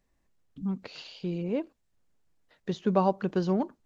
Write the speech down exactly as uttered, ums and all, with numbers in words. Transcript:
Okay. Bist du überhaupt eine Person?